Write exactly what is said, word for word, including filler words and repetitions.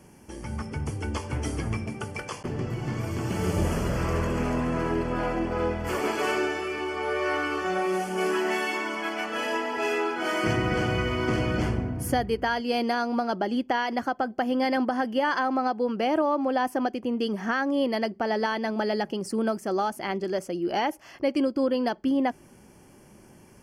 Sa detalye ng mga balita, nakapagpahinga ng bahagya ang mga bumbero mula sa matitinding hangin na nagpalala ng malalaking sunog sa Los Angeles sa U S na tinuturing na pinak